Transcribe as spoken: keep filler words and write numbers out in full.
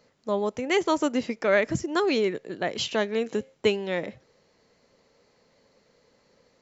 normal thing then it's not so difficult right cause now we like struggling to think right